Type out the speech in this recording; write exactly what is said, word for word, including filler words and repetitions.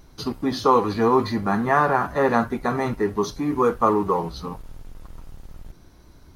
su cui sorge oggi Bagnara era anticamente boschivo e paludoso.